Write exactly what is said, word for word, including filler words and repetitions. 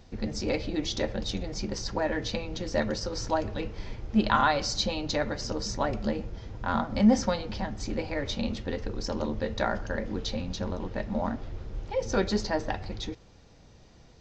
You can see a huge difference. You can see the sweater changes ever so slightly. The eyes change ever so slightly. Um, in this one you can't see the hair change, but if it was a little bit darker it would change a little bit more. Okay, so it just has that picture.